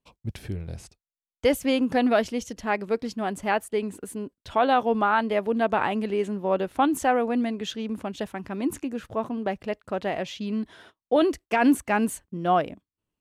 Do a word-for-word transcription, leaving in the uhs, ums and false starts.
mitfühlen lässt. Deswegen können wir euch Lichte Tage wirklich nur ans Herz legen. Es ist ein toller Roman, der wunderbar eingelesen wurde, von Sarah Winman geschrieben, von Stefan Kaminski gesprochen, bei Klett-Cotta erschienen und ganz, ganz neu.